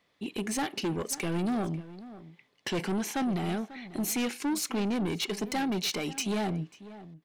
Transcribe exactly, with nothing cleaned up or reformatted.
exactly what's going on. Click on the thumbnail and see a full screen image of the damaged A T M.